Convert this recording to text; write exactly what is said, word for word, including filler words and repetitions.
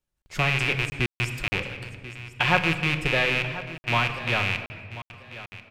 trying to get this business to work. I have with me today Mike Young.